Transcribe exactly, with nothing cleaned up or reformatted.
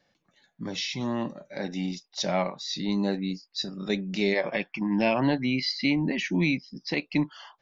Mačči ad d-yettaɣ, syin ad yettḍeyyiɛ akken daɣen ad yissin d acu i itett akken ur